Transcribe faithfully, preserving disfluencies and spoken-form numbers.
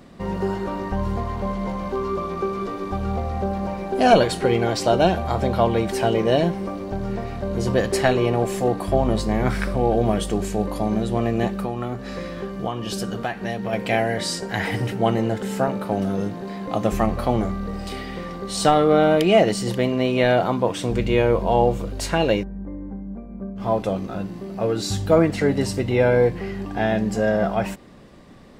Yeah, that looks pretty nice like that. I think I'll leave telly there. There's a bit of telly in all four corners now, or almost all four corners. One in that corner, one just at the back there by Garrus, and one in the front corner, the other front corner. So uh, yeah, this has been the uh, unboxing video of Tally. Hold on, I, I was going through this video and uh, I